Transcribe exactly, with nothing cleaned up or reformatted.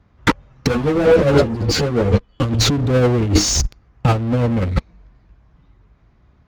The lower part of the tower and two doorways are Norman.